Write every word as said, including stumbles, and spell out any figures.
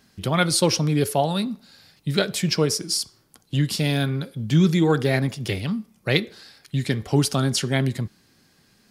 you don't have a social media following, you've got two choices. You can do the organic game, right? You can post on Instagram, you can